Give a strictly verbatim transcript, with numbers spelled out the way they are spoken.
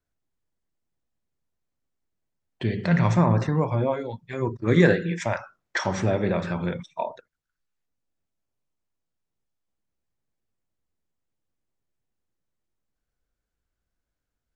对，蛋炒饭我听说好像要用要用隔夜的米饭炒出来味道才会好的。